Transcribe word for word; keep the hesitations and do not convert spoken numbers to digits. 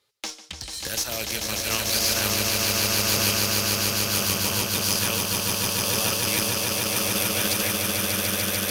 That's how I get my drums sound. I hope this is helpful. A lot of you.